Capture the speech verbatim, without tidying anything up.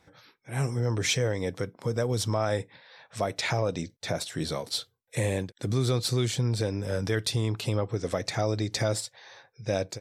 I don't remember sharing it, but that was my vitality test results. And the Blue Zone Solutions and, and their team came up with a vitality test that